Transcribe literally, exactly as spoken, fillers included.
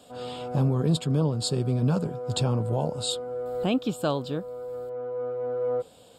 and were instrumental in saving another, the town of Wallace. Thank you, soldier.